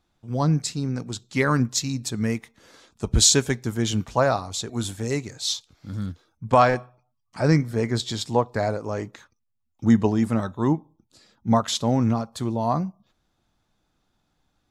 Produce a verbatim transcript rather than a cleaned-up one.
one team that was guaranteed to make the Pacific Division playoffs. It was Vegas. Mm-hmm. But I think Vegas just looked at it like, we believe in our group. Mark Stone, not too long.